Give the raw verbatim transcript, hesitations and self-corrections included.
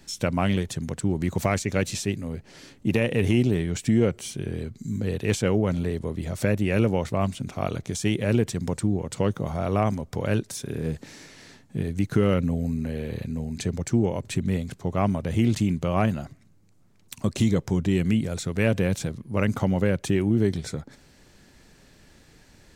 Der manglede temperatur. Vi kunne faktisk ikke rigtig se noget. I dag er det hele jo styret øh, med et S R O-anlæg, hvor vi har fat i alle vores varmecentraler, kan se alle temperaturer og tryk og har alarmer på alt. Øh, øh, vi kører nogle, øh, nogle temperaturoptimeringsprogrammer, der hele tiden beregner og kigger på D M I, altså vejrdata. Hvordan kommer vejret til at udvikle sig?